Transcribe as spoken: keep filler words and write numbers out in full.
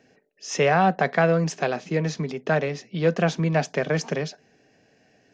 Se ha atacado instalaciones militares y otras minas terrestres